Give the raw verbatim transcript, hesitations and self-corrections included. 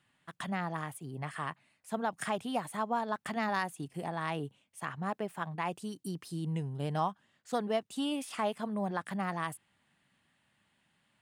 ลัคนาราศีนะคะสำหรับใครที่อยากทราบว่าลัคนาราศีคืออะไรสามารถไปฟังได้ที่ อี พี หนึ่งเลยเนาะส่วนเว็บที่ใช้คำนวณลัคนาราศี